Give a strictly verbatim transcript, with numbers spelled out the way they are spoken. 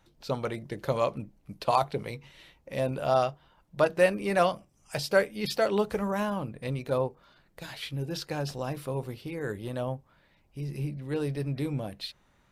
somebody to come up and talk to me. And, uh, but then, you know, I start, you start looking around and you go, gosh, you know, this guy's life over here, you know, he, he really didn't do much.